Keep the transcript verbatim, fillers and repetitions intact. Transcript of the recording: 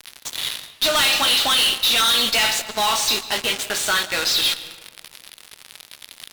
July twenty twenty, Johnny Depp's lawsuit against the Sun goes to trial.